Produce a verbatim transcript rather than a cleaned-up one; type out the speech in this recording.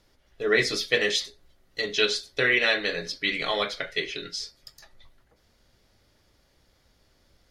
The race was finished in just thirty-nine minutes, beating all expectations.